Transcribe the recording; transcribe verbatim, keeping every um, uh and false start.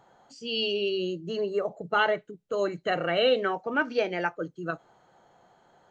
Sì, di occupare tutto il terreno? Come avviene la coltivazione?